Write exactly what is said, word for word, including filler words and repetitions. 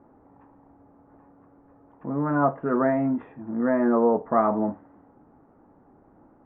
We went out to the range and we ran into a little problem.